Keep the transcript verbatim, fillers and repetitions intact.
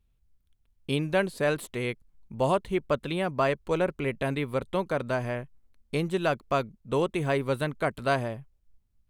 ਈਂਧਣ cell stack ਬਹੁਤ ਹੀ ਪਤਲੀਆਂ bipolar ਪਲੇਟਾਂ ਦੀ ਵਰਤੋਂ ਕਰਦਾ ਹੈ, ਇੰਝ ਲਗਭਗ ਦੋ ਤਿਹਾਈ ਵਜ਼ਨ ਘਟਦਾ ਹੈ।